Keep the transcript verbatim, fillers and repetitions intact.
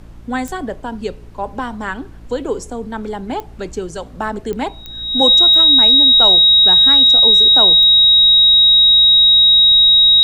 Ngoài ra đập Tam Hiệp có ba máng với độ sâu năm mươi lăm mét và chiều rộng ba mươi tư mét, một cho thang máy nâng tàu và hai cho âu giữ tàu.